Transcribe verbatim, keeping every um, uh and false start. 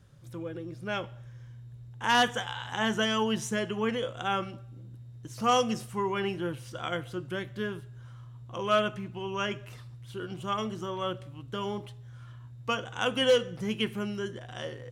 the winnings. Now, as as I always said, win, um, songs for winnings are are subjective. A lot of people like certain songs, a lot of people don't. But I'm gonna take it from the uh,